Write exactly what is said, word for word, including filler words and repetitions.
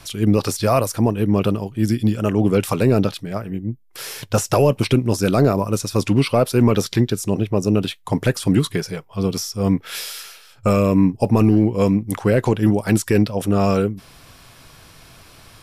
Als du eben sagtest, ja, das kann man eben halt dann auch easy in die analoge Welt verlängern, dachte ich mir, ja, irgendwie, das dauert bestimmt noch sehr lange, aber alles das, was du beschreibst, eben halt, das klingt jetzt noch nicht mal sonderlich komplex vom Use Case her. Also das, ähm, ähm, ob man nun ähm, einen Q R-Code irgendwo einscannt auf einer